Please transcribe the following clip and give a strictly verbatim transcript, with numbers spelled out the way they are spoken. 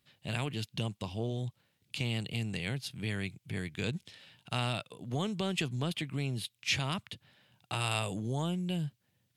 and I would just dump the whole can in there. It's very, very good. Uh, one bunch of mustard greens chopped, uh, one